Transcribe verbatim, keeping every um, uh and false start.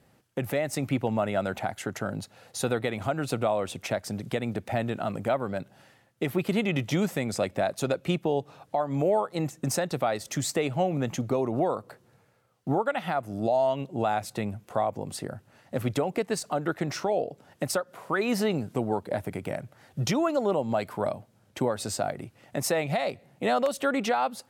advancing people money on their tax returns, so they're getting hundreds of dollars of checks and getting dependent on the government. If we continue to do things like that so that people are more in- incentivized to stay home than to go to work, we're going to have long-lasting problems here. If we don't get this under control and start praising the work ethic again, doing a little Mike Rowe to our society and saying, hey, you know, those dirty jobs,